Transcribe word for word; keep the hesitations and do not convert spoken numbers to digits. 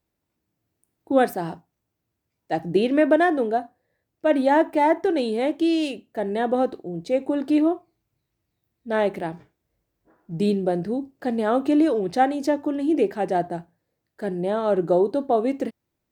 कुंवर साहब, तकदीर में बना दूंगा, पर यह कैद तो नहीं है कि कन्या बहुत ऊंचे कुल की हो। नायक राम, दीन बंधु, कन्याओं के लिए ऊंचा नीचा कुल नहीं देखा जाता। कन्या और गौ तो पवित्र।